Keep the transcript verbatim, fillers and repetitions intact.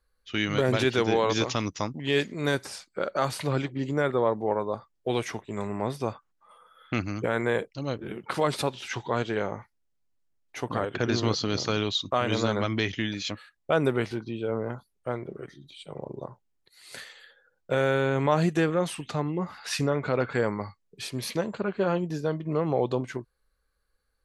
Suyu me- Bence belki de bu de bize arada. tanıtan. Ye- net. E, Aslında Haluk Bilginer de var bu arada. O da çok inanılmaz da. Hı hı. Yani Ama e, Kıvanç Tatlıtuğ çok ayrı ya. Çok ya, ayrı. karizması Bilmiyorum yani. vesaire olsun. O Aynen yüzden aynen. ben Behlül diyeceğim. Ben de Behlül diyeceğim ya. Ben de Behlül diyeceğim valla. Ee, Mahidevran Sultan mı? Sinan Karakaya mı? Şimdi Sinan Karakaya hangi diziden bilmiyorum ama o da mı çok